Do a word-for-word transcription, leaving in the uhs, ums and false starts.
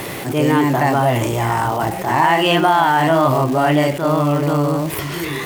ದಿನಂತ ಬಳಿಯ ಒತ್ತಾಗಿ ಬಾರೋ ಬಳೆ ತೋಡು